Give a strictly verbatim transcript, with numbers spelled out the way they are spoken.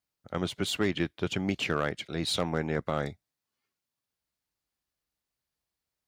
I was persuaded that a meteorite lay somewhere nearby.